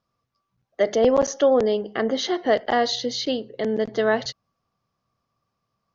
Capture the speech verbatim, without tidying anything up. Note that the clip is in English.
The day was dawning, and the shepherd urged his sheep in the direction